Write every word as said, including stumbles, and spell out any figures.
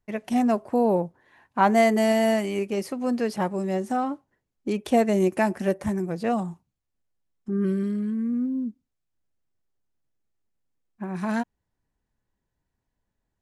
이렇게 해놓고 안에는 이게 수분도 잡으면서 익혀야 되니까 그렇다는 거죠. 음, 아하.